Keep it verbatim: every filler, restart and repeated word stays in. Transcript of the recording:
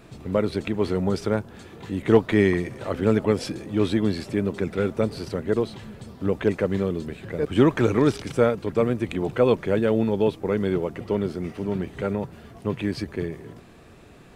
En varios equipos se demuestra y creo que al final de cuentas yo sigo insistiendo que el traer tantos extranjeros bloquea el camino de los mexicanos. Pues yo creo que el error es que está totalmente equivocado, que haya uno o dos por ahí medio baquetones en el fútbol mexicano no quiere decir que